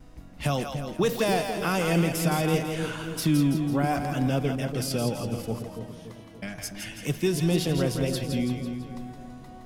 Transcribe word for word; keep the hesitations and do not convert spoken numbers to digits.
help. With that, I am excited to wrap another episode of the Fourth Quarter. If this mission resonates with you,